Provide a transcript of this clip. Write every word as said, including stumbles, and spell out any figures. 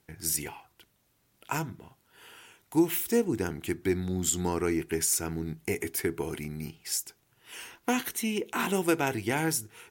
زیاد. اما گفته بودم که به موزمارای قصمون اعتباری نیست. وقتی علاوه بر یزد